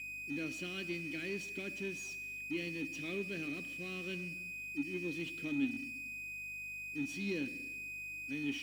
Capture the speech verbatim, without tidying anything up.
Und er sah den Geist Gottes wie eine Taube herabfahren und über sich kommen. Und siehe, eine